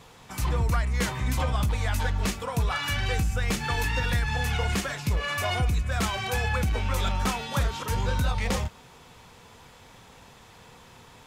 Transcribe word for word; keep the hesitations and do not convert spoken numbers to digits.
Still right here, y todavía se controla. This ain't no Telemundo special. The homies that I roll with for real come with.